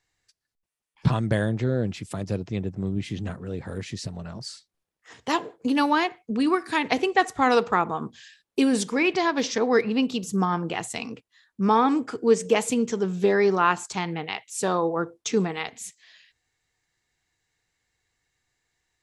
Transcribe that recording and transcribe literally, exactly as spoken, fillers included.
Tom Berenger, and she finds out at the end of the movie she's not really her, she's someone else. That, you know what? We were kind I think that's part of the problem. It was great to have a show where it even keeps mom guessing. Mom was guessing till the very last ten minutes, so or two minutes.